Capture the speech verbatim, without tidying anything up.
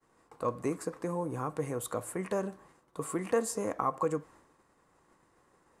तो आप देख सकते हो यहाँ पे है उसका फ़िल्टर। तो फ़िल्टर से आपका जो